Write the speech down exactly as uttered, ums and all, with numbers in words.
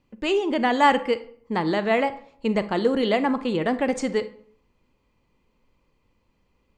பேய் இங்க நல்லா இருக்கு. நல்ல வேளை இந்த கல்லூரியில நமக்கு இடம் கிடைச்சது.